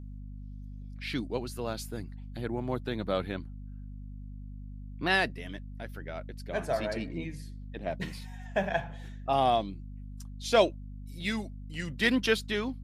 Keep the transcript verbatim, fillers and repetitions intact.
Shoot, what was the last thing? I had one more thing about him. Nah, damn it. I forgot. It's gone. That's all right. He's... It happens. um, so you you didn't just do